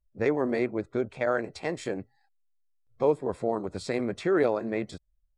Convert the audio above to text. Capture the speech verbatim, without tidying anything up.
They were made with good care and attention. Both were formed with the same material and made to